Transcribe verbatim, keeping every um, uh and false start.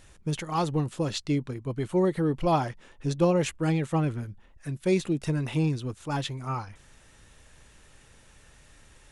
Mister Osborne flushed deeply, but before he could reply, his daughter sprang in front of him and faced Lieutenant Haynes with flashing eye.